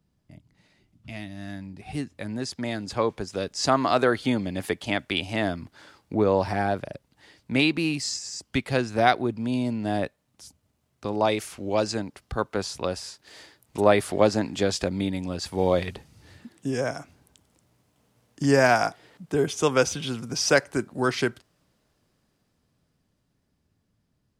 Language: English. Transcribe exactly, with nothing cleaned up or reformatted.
And his and this man's hope is that some other human, if it can't be him, will have it. Maybe because that would mean that the life wasn't purposeless. Life wasn't just a meaningless void. Yeah. Yeah. There are still vestiges of the sect that worshipped